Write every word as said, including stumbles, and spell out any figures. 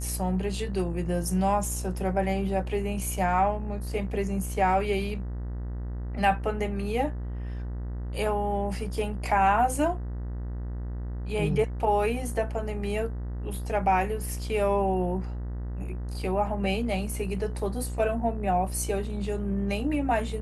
Sombra de dúvidas. Nossa, eu trabalhei já presencial, muito tempo presencial, e aí na pandemia eu fiquei em casa, e aí Hum. depois da pandemia os trabalhos que eu que eu arrumei, né, em seguida todos foram home office, e hoje em dia eu nem me imagino